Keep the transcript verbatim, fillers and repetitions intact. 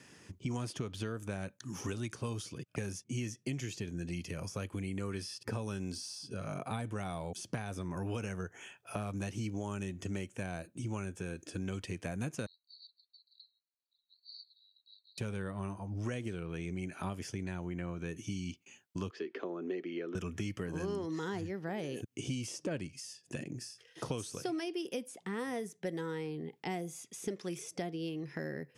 He wants to observe that really closely because he is interested in the details. Like when he noticed Cullen's uh, eyebrow spasm or whatever, um, that he wanted to make that, he wanted to, to notate that. And that's a each other on regularly. I mean, obviously now we know that he looks at Cullen maybe a little deeper than. Oh my, you're right. He studies things closely. So maybe it's as benign as simply studying her